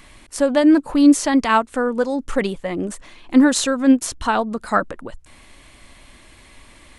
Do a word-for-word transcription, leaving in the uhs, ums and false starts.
So then the queen sent out for her little pretty things, and her servants piled the carpet with